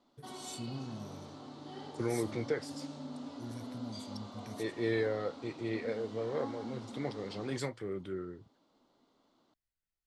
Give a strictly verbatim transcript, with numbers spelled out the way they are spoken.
selon, heu, Selon le selon contexte. exactement, selon le contexte. Et et heu et et heu, bah, voilà, moi moi justement, j'ai j'ai un exemple, de